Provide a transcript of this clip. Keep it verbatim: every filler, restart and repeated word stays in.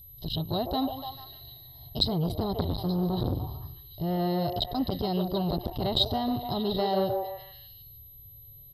biztosabb voltam, és megnéztem a telefonomba. És pont egy olyan gombot kerestem, amivel